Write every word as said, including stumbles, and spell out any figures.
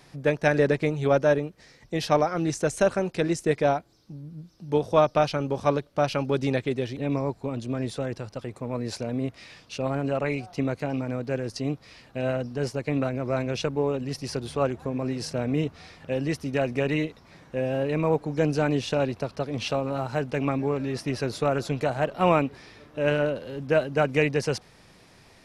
دەنگتان لێ دەکەین هیوادارین ئینشاڵڵا ئەم لیستە سەرخەن کە لیستێکە بۆ خوا پاشان بۆ خەڵک پاشان بۆ دینەکەی دەژی. ئێمە وەکو ئەنجومەنی سواری تەختەقی کۆمەڵی ئیسلامی شەوانە لە ڕێی تیمەکانمانەوە دەرەچین دەست دەکەین بانگەشە بۆ لیستی سەد و سواری کۆمەڵی ئیسلامی لیستی دادگەری. ئێمە وەکو گەنجانی شاری تەختەق ئینشاڵڵا هەر دەگمان بۆ لیستی سەد و سوارە چونکە هەر ئەوان دادگەری دەسەست